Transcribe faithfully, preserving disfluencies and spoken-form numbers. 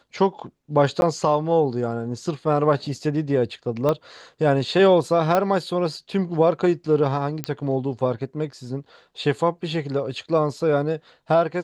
Çok baştan savma oldu yani. Hani sırf Fenerbahçe istediği diye açıkladılar. Yani şey olsa her maç sonrası tüm var kayıtları hangi takım olduğu fark etmeksizin şeffaf bir şekilde açıklansa yani herkes